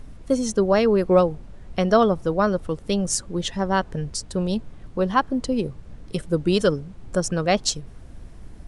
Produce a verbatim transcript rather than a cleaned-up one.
This is the way we grow, and all of the wonderful things which have happened to me will happen to you if the beetle does not get you.